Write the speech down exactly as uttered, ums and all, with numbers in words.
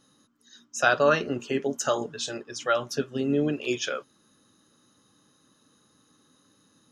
Satellite and cable television is relatively new in Asia.